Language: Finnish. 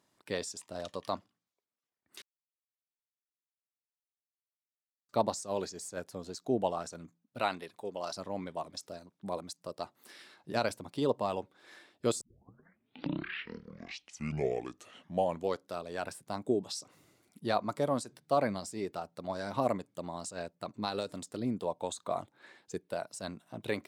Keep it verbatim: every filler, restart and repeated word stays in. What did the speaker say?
keissistä. Ja tota, Kabassa oli siis se, että se on siis kuubalaisen brändin, kuubalaisen rommivalmistajan valmista tota, järjestämäkilpailu, jossa finaalit maan voittajalle järjestetään Kuubassa. Ja mä kerron sitten tarinan siitä, että mua jäi harmittamaan se, että mä en löytänyt sitä lintua koskaan sitten sen drink